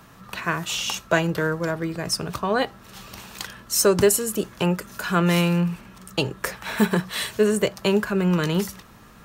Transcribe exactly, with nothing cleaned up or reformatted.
cash binder, whatever you guys want to call it. So this is the incoming ink. This is the incoming money.